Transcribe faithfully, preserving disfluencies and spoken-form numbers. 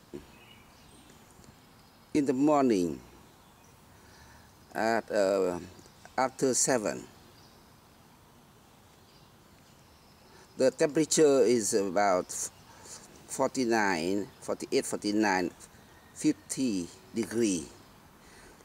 in the morning at uh, after seven. The temperature is about forty-nine, forty-eight, forty-nine, fifty degree.